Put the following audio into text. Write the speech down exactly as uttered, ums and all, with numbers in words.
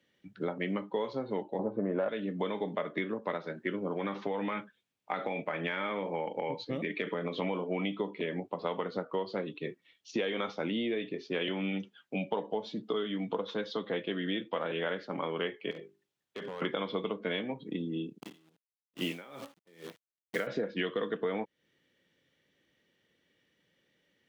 las mismas cosas o cosas similares, y es bueno compartirlos para sentirnos de alguna forma acompañados o, o uh-huh. sentir que pues no somos los únicos que hemos pasado por esas cosas y que sí hay una salida y que sí hay un, un propósito y un proceso que hay que vivir para llegar a esa madurez que, que por ahorita nosotros tenemos. Y, y nada, eh, gracias. Yo creo que podemos